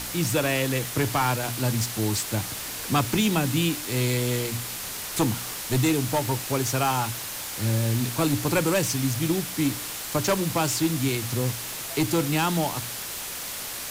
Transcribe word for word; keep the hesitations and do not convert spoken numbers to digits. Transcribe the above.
Israele prepara la risposta. Ma prima di eh, insomma, vedere un po' quale sarà, eh, quali potrebbero essere gli sviluppi, facciamo un passo indietro e torniamo a